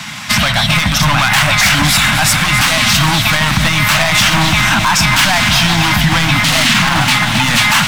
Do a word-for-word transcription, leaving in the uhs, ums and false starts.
Like I can't control my actions. I spit that truth, everything factual. I subtract you if you ain't with that crew. Yeah,